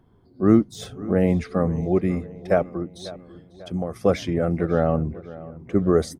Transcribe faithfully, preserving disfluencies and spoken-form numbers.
Roots range from woody taproots to more fleshy underground tuberous